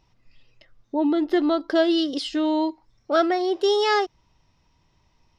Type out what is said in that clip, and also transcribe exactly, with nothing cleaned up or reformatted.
我们怎么可以输？我们一定要